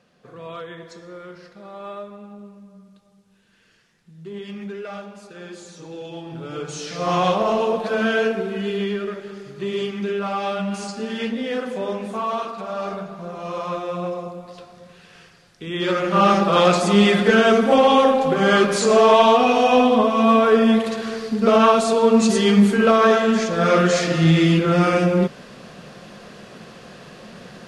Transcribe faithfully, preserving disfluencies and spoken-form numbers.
Kreuze stand, den Glanz des Sohnes schauten wir, den Glanz, den er vom Vater hat. Er hat das ewige Wort bezeugt, das uns im Fleisch erschienen